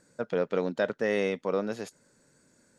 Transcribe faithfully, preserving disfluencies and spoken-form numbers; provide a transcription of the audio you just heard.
Pero preguntarte por dónde se